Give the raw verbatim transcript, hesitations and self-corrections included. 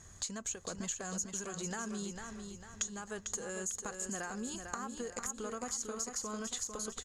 Ci na przykład mieszkając z rodzinami, czy nawet z partnerami, aby eksplorować swoją seksualność w sposób